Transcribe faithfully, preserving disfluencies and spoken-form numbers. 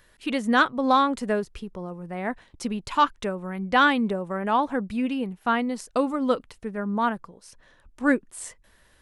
She does not belong to those people over there, to be talked over and dined over and all her beauty and fineness overlooked through their monocles. Brutes!